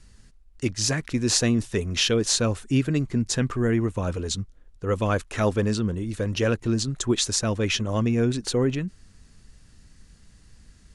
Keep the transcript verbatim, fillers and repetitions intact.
Exactly the same things show itself even in contemporary revivalism, the revived Calvinism and evangelicalism to which the Salvation Army owes its origin.